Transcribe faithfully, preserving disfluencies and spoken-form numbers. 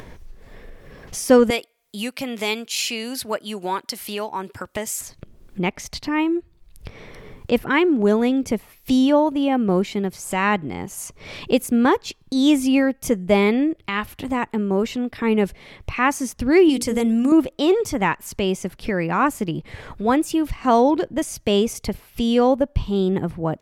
so that you can then choose what you want to feel on purpose next time. If I'm willing to feel the emotion of sadness, it's much easier to then, after that emotion kind of passes through you, to then move into that space of curiosity. Once you've held the space to feel the pain of what